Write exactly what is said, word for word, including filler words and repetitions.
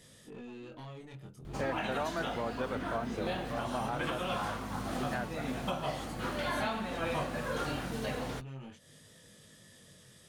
احترامت واجبه خانده، اما هر دست